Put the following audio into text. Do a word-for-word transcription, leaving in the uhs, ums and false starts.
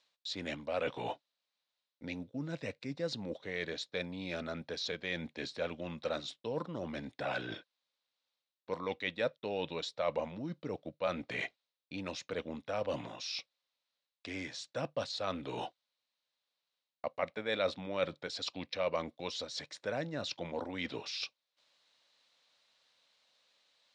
Sin embargo, ninguna de aquellas mujeres tenían antecedentes de algún trastorno mental, por lo que ya todo estaba muy preocupante y nos preguntábamos, ¿qué está pasando? Aparte de las muertes, se escuchaban cosas extrañas como ruidos.